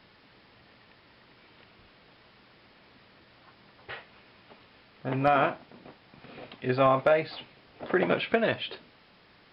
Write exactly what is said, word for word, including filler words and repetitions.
And that is our base pretty much finished.